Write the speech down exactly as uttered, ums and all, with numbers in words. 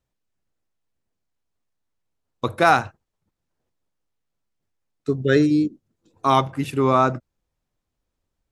पक्का। तो भाई आपकी शुरुआत